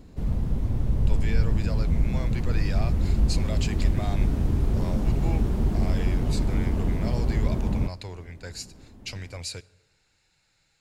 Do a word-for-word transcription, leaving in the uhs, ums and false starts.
to vie robiť, ale v mojom prípade ja som radšej, keď mám uh, hudbu, aj si do nej urobím melódiu a potom na to urobím text, čo mi tam sedí.